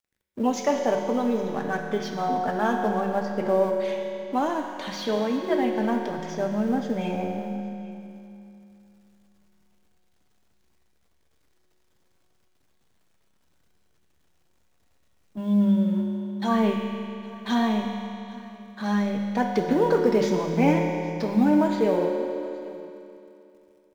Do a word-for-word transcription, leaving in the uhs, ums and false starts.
もしかしたら好みにはなってしまうのかなと思いますけど、まあ多少いいんじゃないかなと私は思いますね。うーん、はい、はい、はい。だって文学ですもんね、と思いますよ。